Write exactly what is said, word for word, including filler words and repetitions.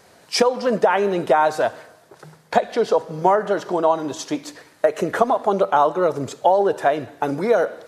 Children dying in Gaza, pictures of murders going on in the streets. It can come up under algorithms all the time, and we are